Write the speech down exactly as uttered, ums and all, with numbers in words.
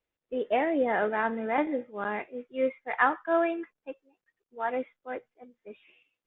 The area around the reservoir is used for outgoings, picnics, water sports and fishing.